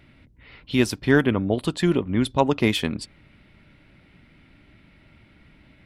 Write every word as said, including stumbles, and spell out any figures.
He has appeared in a multitude of news publications,